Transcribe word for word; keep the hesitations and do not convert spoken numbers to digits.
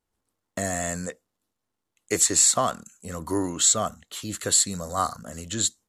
And it's his son, you know, Guru's son, Keith Kasim Alam. And he just